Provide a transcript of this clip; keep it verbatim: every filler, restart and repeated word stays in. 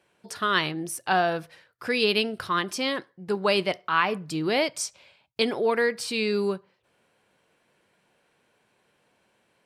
times of creating content the way that I do it in order to